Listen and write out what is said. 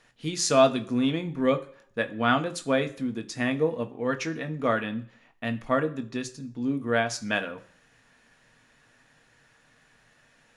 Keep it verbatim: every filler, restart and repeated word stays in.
He saw the gleaming brook that wound its way through the tangle of orchard and garden and parted the distant blue grass meadow.